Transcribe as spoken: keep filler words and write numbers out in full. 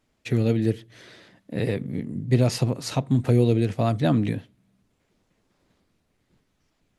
şey olabilir. E, biraz sap, sapma payı olabilir falan filan mı diyor?